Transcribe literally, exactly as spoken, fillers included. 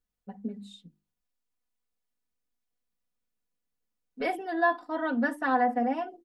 ما كملتش. باذن الله اتخرج بس على سلام،